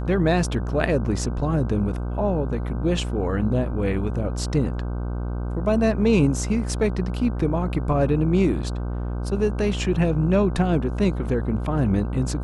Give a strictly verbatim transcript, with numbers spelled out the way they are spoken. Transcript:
Their master gladly supplied them with all they could wish for in that way without stint, for by that means he expected to keep them occupied and amused, so that they should have no time to think of their confinement in seclusion.